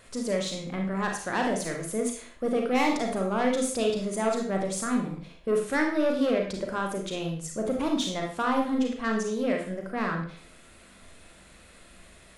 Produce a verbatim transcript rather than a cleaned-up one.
desertion, and perhaps for other services, with a grant of the large estate of his elder brother Simon, who firmly adhered to the cause of James, with a pension of five hundred pounds a year from the crown,